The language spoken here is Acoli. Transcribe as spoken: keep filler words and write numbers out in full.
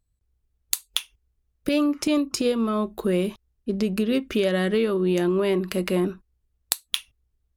Piny tin tye ma okwe i digri pyera aryo wiye angwen keken.